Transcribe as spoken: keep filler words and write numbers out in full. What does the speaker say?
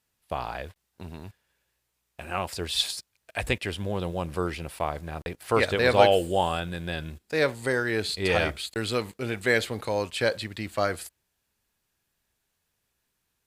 five. Mm-hmm. And I don't know if there's, I think there's more than one version of five now. They, first yeah, it was all like, one, and then they have various yeah. types. There's a, an advanced one called ChatGPT five